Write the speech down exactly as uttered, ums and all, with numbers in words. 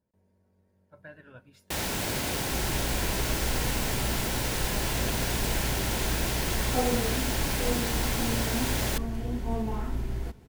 Va perdre la vista. Hola.